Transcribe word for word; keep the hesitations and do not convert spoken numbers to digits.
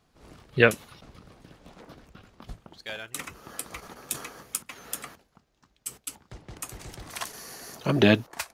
Yep. This guy down here. I'm dead.